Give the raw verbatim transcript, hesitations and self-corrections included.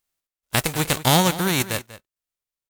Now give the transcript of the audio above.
I think we can all agree that